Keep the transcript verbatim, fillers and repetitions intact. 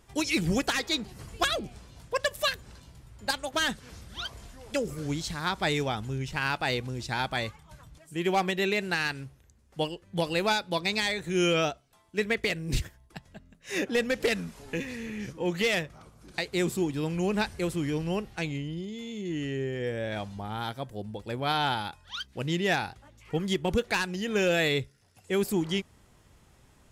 อุ้ยหูตายจริงว้าว what the fuck ดันออกมาโอ้โหช้าไปว่ะมือช้าไปมือช้าไปเรียกได้ว่าไม่ได้เล่นนานบอกบอกเลยว่าบอกง่ายๆก็คือเล่นไม่เป็น เล่นไม่เป็นโอเคไอเอลสูอยู่ตรงนู้นฮะเอลสูอยู่ตรงนู้นไอ้มาครับผมบอกเลยว่าวันนี้เนี่ยผมหยิบมาเพื่อการนี้เลยเอลสูยิง